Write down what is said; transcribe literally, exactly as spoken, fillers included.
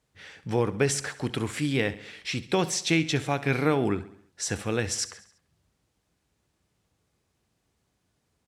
Vorbesc cu trufie și toți cei ce fac răul se fălesc.